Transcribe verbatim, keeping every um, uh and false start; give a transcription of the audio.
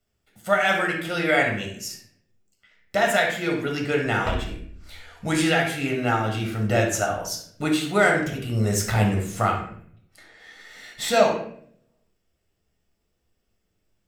forever to kill your enemies. That's actually a really good analogy, which is actually an analogy from Dead Cells, which is where I'm taking this kind of from. So,